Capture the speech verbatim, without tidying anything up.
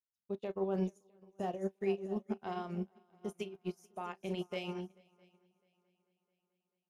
whichever one's better for you, um, to see if you spot anything